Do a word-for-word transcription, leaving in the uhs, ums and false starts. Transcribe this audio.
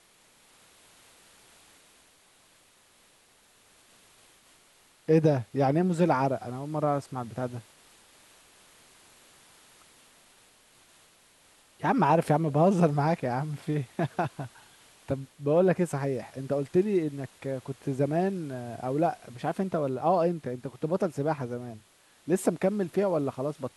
ايه ده؟ يعني ايه مزيل عرق؟ انا اول مره اسمع البتاع ده. يا عم عارف يا عم، بهزر معاك يا عم، في إيه؟ طب بقول لك ايه صحيح، انت قلت لي انك كنت زمان، او لا مش عارف انت ولا اه انت انت كنت بطل سباحه زمان. لسه مكمل فيها ولا خلاص